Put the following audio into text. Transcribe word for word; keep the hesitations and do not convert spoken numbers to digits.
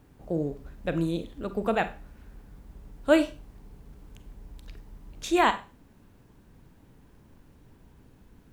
กูแบบนี้แล้วกูก็แบบเฮ้ยเชี่ย